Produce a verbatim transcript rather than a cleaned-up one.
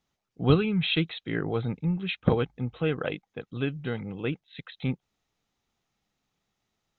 William Shakespeare was an English poet and playwright that lived during the late sixteenth century.